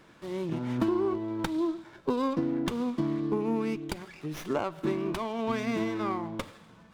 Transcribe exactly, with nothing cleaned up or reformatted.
Ooh, ooh, ooh, ooh, we got this love thing going on.